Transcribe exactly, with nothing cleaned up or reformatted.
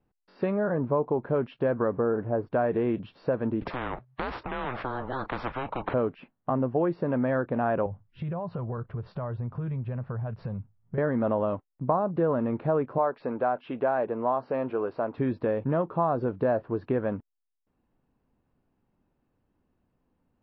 Singer and vocal coach Deborah Bird has died aged seventy-two. Best known for her work as a vocal coach on The Voice and American Idol. She'd also worked with stars including Jennifer Hudson, Barry Manilow, Bob Dylan and Kelly Clarkson. She died in Los Angeles on Tuesday. No cause of death was given.